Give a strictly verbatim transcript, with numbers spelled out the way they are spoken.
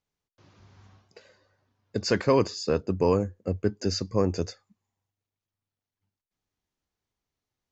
"It's a coat," said the boy, a bit disappointed.